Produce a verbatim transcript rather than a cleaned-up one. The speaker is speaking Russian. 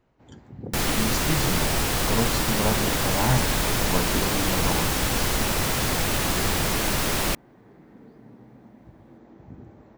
Действительно, русским родным краем хватило надолго.